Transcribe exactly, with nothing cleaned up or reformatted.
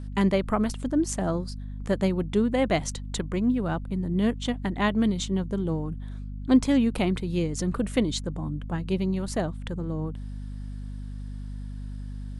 and they promised for themselves that they would do their best to bring you up in the nurture and admonition of the Lord, until you came to years and could finish the bond by giving yourself to the Lord.